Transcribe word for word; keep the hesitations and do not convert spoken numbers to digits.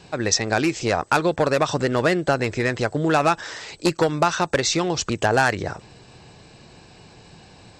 en Galicia, algo por debajo de noventa de incidencia acumulada y con baja presión hospitalaria.